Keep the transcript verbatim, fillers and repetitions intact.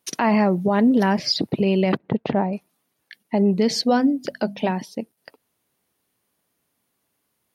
I have one last play left to try, and this one's a classic.